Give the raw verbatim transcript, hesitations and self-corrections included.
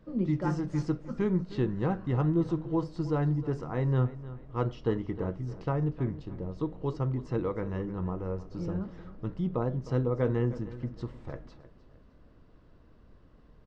Die, diese, diese Pünktchen, ja, die haben nur so groß zu sein wie das eine randständige da, dieses kleine Pünktchen da. So groß haben die Zellorganellen normalerweise zu sein. Ja. Und die beiden Zellorganellen sind viel zu fett.